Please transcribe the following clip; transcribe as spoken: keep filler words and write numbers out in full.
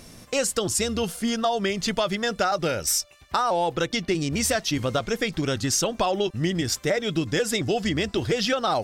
estão sendo finalmente pavimentadas. A obra, que tem iniciativa da Prefeitura de São Paulo, Ministério do Desenvolvimento Regional